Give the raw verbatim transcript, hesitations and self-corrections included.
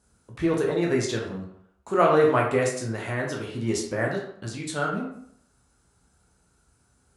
appeal to any of these gentlemen. Could I leave my guest in the hands of a hideous bandit, as you term him?